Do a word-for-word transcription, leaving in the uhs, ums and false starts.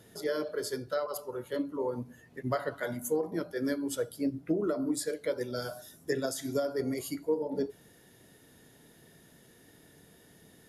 Ya presentabas, por ejemplo, en, en Baja California, tenemos aquí en Tula, muy cerca de la, de la Ciudad de México, donde